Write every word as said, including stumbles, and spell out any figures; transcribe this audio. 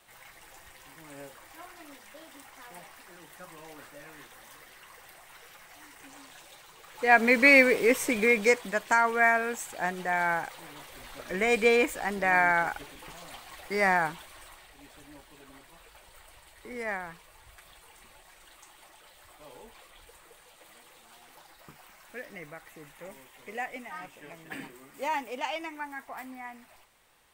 We're going to have so many baby towels. It'll cover all this area. Yeah, maybe you segregate the towels and the ladies and the yeah. Yeah. Wala na i-box ito. Ilain na ato lang mga. Yan, ilain ang mga kuan yan.